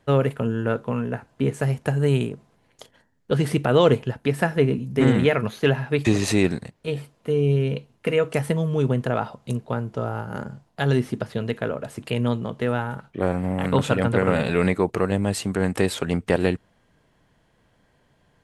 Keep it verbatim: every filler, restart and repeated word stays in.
con, lo- con las piezas estas de los disipadores, las piezas de, de Mm, hierro, no sé si las has sí, sí, visto. sí. el- Este, creo que hacen un muy buen trabajo en cuanto a, a la disipación de calor, así que no, no te va Claro, a no, no causar sería un tanto problema. El problema. único problema es simplemente eso, limpiarle el